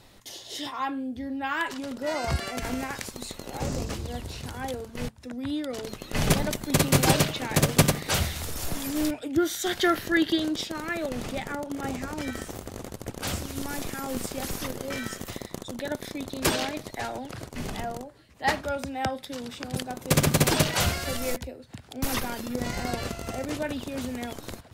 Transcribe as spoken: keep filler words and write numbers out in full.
I'm, you're not your girl, and I'm not subscribing. You're a child. You're a three-year-old. Get a freaking life, child. You're such a freaking child. Get out of my house. This is my house. Yes, it is. So get a freaking life, L. L. That girl's an L too. She only got fifty severe kills. Oh my god, you're an L. Everybody here's an L.